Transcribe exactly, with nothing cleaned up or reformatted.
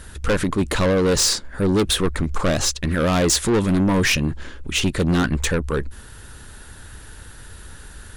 perfectly colorless. Her lips were compressed, and her eyes full of an emotion which he could not interpret.